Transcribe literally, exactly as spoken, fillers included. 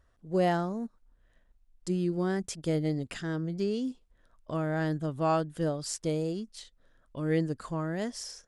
Well, do you want to get in a comedy, or on the vaudeville stage, or in the chorus?